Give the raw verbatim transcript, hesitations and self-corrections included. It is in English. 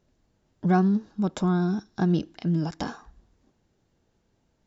Ram Manohar Amit and Lata